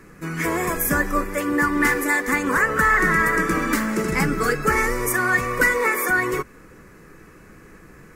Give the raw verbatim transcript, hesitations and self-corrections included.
Hết rồi cuộc tình nồng nàn trở thành hoang mang. Em vội quên rồi, quên hết rồi nhưng